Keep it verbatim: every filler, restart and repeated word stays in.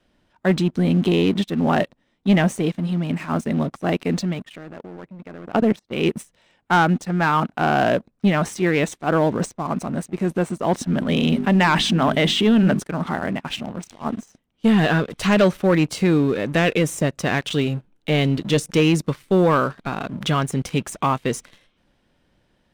are deeply engaged in what, you know, safe and humane housing looks like, and to make sure that we're working together with other states um, to mount a, you know, serious federal response on this, because this is ultimately a national issue and it's going to require a national response. Yeah, uh, Title forty-two, that is set to actually end just days before uh, Johnson takes office.